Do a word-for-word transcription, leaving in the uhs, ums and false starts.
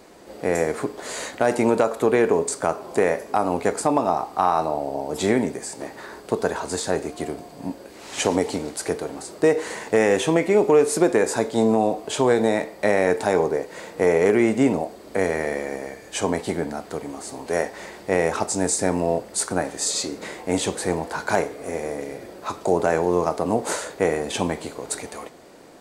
えー、ライティングダクトレールを使ってあのお客様があの自由にですね取ったり外したりできる照明器具つけております。で、えー、照明器具これ全て最近の省エネ、えー、対応で、えー、エルイーディー の、えー、照明器具になっておりますので、えー、発熱性も少ないですし炎色性も高い、えー、発光ダイオード型の、えー、照明器具をつけております。